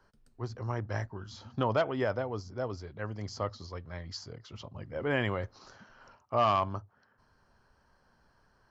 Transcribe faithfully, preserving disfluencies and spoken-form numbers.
Was am I backwards? No, that was yeah, that was that was it. Everything Sucks was like ninety-six or something like that. But anyway, um,